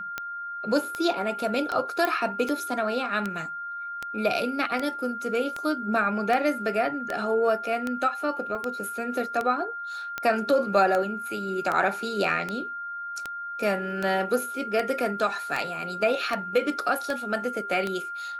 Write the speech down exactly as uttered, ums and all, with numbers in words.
بصي انا كمان اكتر حبيته في ثانوية عامة، لان انا كنت باخد مع مدرس بجد، هو كان تحفة. كنت باخد في السنتر طبعا، كان طلبة لو انتي تعرفيه يعني. كان بصي بجد كان تحفة، يعني ده يحببك اصلا في مادة التاريخ.